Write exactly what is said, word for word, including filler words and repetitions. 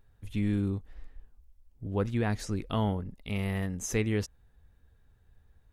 You, what do you actually own? And say to yourself,